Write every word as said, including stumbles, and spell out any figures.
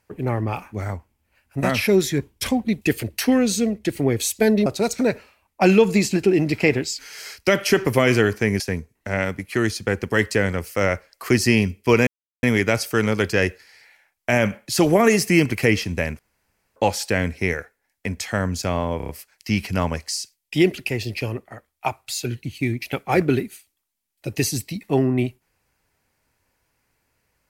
in Armagh. Wow. And that wow. shows you a totally different tourism, different way of spending. So that's kind of, I love these little indicators. That TripAdvisor thing is thing. Uh, I'd be curious about the breakdown of uh, cuisine. But anyway, that's for another day. Um, so what is the implication then, us down here, in terms of the economics? The implications, John, are absolutely huge. Now, I believe that this is the only